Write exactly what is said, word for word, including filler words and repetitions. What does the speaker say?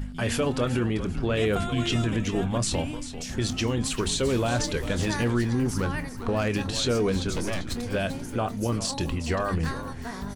I felt under me the play of each individual muscle. His joints were so elastic, and his every movement glided so into the next, that not once did he jar me.